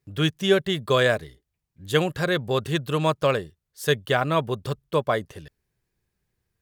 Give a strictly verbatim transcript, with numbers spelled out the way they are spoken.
ଦ୍ୱିତୀୟଟି ଗୟାରେ, ଯେଉଁଠାରେ ବୋଧିଦ୍ରୁମ ତଳେ ସେ ଜ୍ଞାନ ବୁଦ୍ଧତ୍ୱ ପାଇଥିଲେ ।